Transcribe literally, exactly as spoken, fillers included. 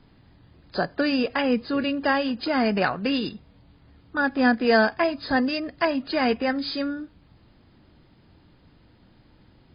绝对爱煮恁喜欢食的料理，嘛定着爱传恁爱食的点心。